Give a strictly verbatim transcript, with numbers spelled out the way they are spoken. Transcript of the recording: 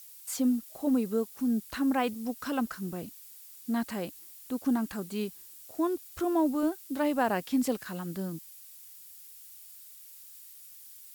सिम खमैबो खुनथाम ride book खालामखांबाय, नाथाय दुखुनांथाव दि खनफ्रोमावबो ड्राइबारा केन्सेल खालामदों।